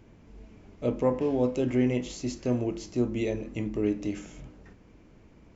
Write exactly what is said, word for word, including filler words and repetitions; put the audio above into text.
A proper water drainage system would still be an imperative